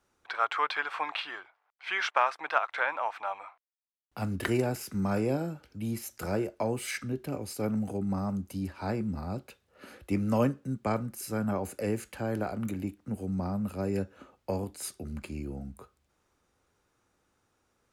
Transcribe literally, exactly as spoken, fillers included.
Literaturtelefon Kiel. Viel Spaß mit der aktuellen Aufnahme. Andreas Meier liest drei Ausschnitte aus seinem Roman Die Heimat, dem neunten Band seiner auf elf Teile angelegten Romanreihe Ortsumgehung.